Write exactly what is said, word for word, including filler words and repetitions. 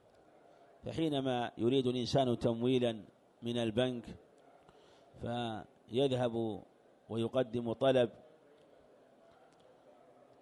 فحينما يريد الإنسان تمويلا من البنك فيذهب ويقدم طلب